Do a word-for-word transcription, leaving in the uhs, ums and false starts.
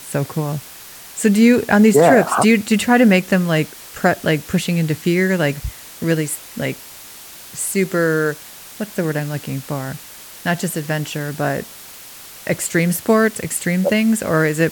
So cool. So do you, on these yeah. trips, do you, do you try to make them like, pre, like pushing into fear, like really like super, what's the word I'm looking for? Not just adventure, but extreme sports, extreme things, or is it